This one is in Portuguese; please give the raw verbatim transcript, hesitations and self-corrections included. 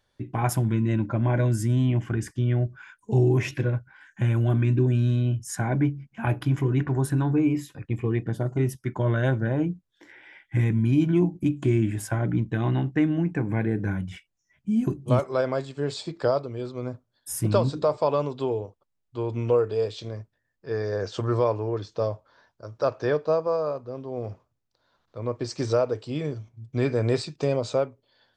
e passam vendendo camarãozinho fresquinho, ostra, é, um amendoim, sabe? Aqui em Floripa você não vê isso. Aqui em Floripa é só aqueles picolé, velho, é, milho e queijo, sabe? Então não tem muita variedade. E, eu- Lá, e lá é mais diversificado mesmo, né? Então, você sim, tá falando do, do Nordeste, né? É, sobre valores e tal. Até eu tava dando, um- dando uma pesquisada aqui ne- nesse tema, sabe?